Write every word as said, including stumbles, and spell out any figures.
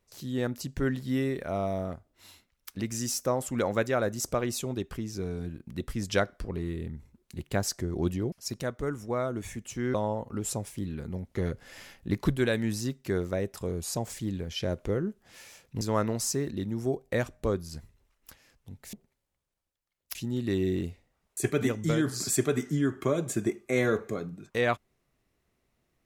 qui est un petit peu lié à l'existence, ou on va dire la disparition des prises, euh, des prises jack pour les, les casques audio. C'est qu'Apple voit le futur dans le sans fil. Donc euh, l'écoute de la musique euh, va être sans fil chez Apple. Ils ont annoncé les nouveaux AirPods. Donc fini les... C'est pas des ear, c'est pas des EarPods, c'est des AirPods. Air